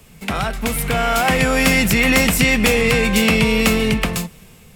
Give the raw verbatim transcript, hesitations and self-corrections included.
Отпускаю, иди лети, беги.